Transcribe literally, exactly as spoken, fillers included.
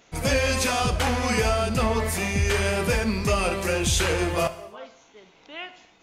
Dhe gjabuja noci edhe mbar preshe